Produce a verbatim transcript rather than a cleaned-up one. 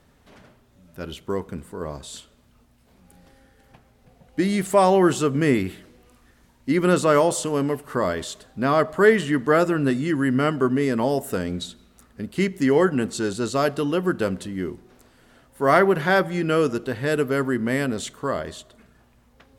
that is broken for us. Be ye followers of me, even as I also am of Christ. Now I praise you, brethren, that ye remember me in all things, and keep the ordinances as I delivered them to you. For I would have you know that the head of every man is Christ,